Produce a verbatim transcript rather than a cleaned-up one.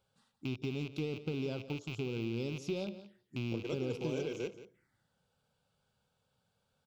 y tienen que pelear por su sobrevivencia. Y, Porque no tiene poderes, ¿eh?